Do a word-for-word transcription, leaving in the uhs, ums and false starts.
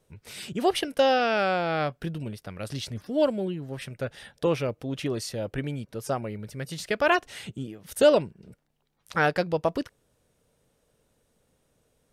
И, в общем-то, придумались там различные формулы, в общем-то, тоже получилось применить тот самый математический аппарат. И в целом, как бы попытка